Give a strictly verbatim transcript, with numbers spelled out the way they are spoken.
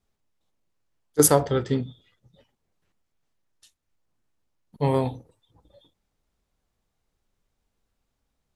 تسعة وتلاتين. اه.